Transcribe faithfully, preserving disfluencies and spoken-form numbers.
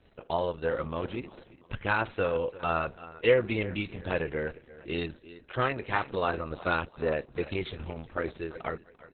all of their emojis. Picasso, uh, Airbnb competitor, is trying to capitalize on the fact that vacation home prices are